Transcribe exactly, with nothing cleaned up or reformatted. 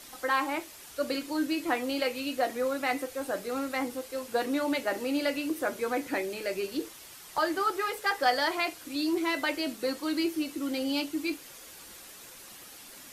कपड़ा है तो बिल्कुल भी ठंड नहीं लगेगी। गर्मियों में पहन सकते हो, सर्दियों में पहन सकते हो। गर्मियों में गर्मी नहीं लगेगी, सर्दियों में ठंड नहीं लगेगी। ऑल्दो जो इसका कलर है क्रीम है, बट ये बिल्कुल भी सी थ्रू नहीं है, क्योंकि